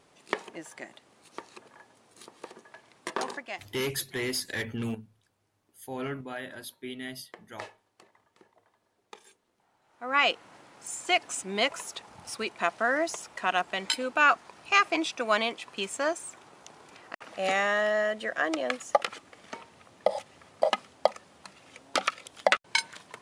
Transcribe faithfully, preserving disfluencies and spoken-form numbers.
is good. Don't forget. Takes place at noon, followed by a spinach drop. Alright, six mixed sweet peppers cut up into about half inch to one inch pieces. Add your onions.